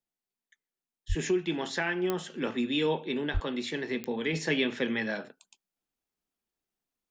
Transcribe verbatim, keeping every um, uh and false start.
Sus últimos años los vivió en unas condiciones de pobreza y enfermedad.